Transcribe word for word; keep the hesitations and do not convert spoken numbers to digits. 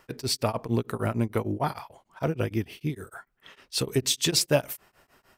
get to stop and look around and go, wow, how did I get here? So it's just that